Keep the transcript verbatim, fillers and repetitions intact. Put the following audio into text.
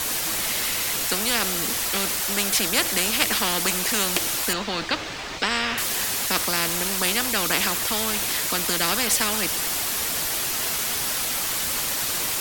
Giống như là mình chỉ biết đấy hẹn hò bình thường từ hồi cấp ba hoặc là mấy năm đầu đại học thôi. Còn từ đó về sau thì